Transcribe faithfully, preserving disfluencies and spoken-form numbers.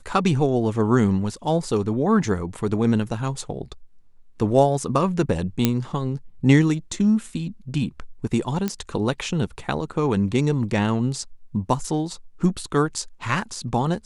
cubbyhole of a room was also the wardrobe for the women of the household, the walls above the bed being hung nearly two feet deep with the oddest collection of calico and gingham gowns, bustles, hoop skirts, hats, bonnets,